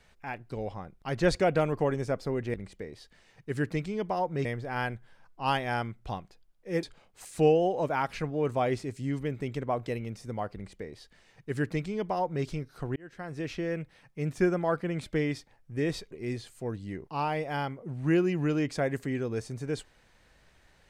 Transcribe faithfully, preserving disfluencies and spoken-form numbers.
at Go Hunt. I just got done recording this episode with Saving Space. If you're thinking about making games, and I am pumped. It's full of actionable advice if you've been thinking about getting into the marketing space. If you're thinking about making a career transition into the marketing space, this is for you. I am really, really excited for you to listen to this.